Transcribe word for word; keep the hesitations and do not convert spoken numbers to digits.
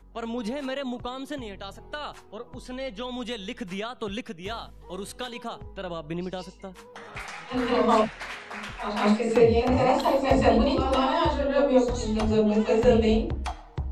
पर मुझे मेरे मुकाम से नहीं हटा सकता। और उसने जो मुझे लिख दिया तो लिख दिया, और उसका लिखा तेरा बाप भी नहीं मिटा सकता। Acho que seria interessante, né? Se é bonito, né? Acho que eu já vi alguns filmes, eu vou fazer bem.